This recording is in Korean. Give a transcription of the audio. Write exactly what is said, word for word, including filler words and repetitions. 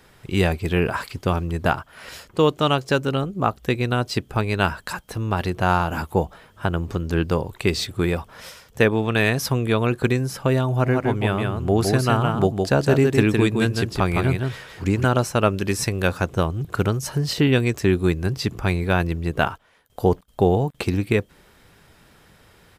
이야기를 하기도 합니다. 또 어떤 학자들은 막대기나 지팡이나 같은 말이다라고 하는 분들도 계시고요. 대부분의 성경을 그린 서양화를 보면, 보면 모세나 목자들이, 목자들이 들고 있는 지팡이는, 지팡이는 우리나라 사람들이 생각하던 그런 산신령이 들고 있는 지팡이가 아닙니다. 곧고 길게